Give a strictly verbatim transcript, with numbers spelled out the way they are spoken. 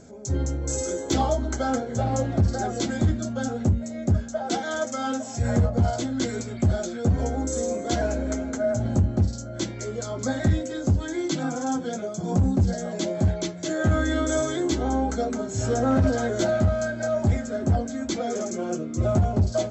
Let's talk about it, let's read about it. How about it, see about it, music, about your whole thing back. And y'all making sweet love in a hotel. Girl, you know you won't come a Sunday. He's like, don't you play, I'm not alone.